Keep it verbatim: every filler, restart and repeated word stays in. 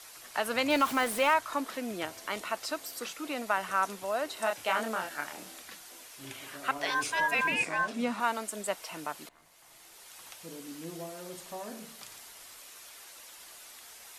Also wenn ihr nochmal sehr komprimiert ein paar Tipps zur Studienwahl haben wollt, hört gerne mal rein. Habt einen schönen Tag. Wir hören uns im September wieder.